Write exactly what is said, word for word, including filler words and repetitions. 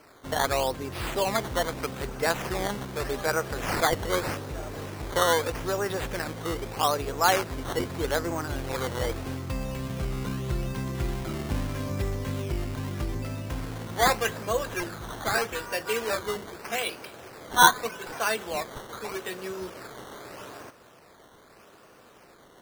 that'll be so much better for pedestrians, it'll be better for cyclists. So it's really just going to improve the quality of life and safety of everyone in the neighborhood. Robert Moses decided that they were going to take half of the sidewalk to the new